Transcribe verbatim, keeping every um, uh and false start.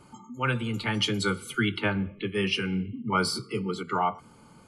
One of the intentions of three ten division was it was a drop.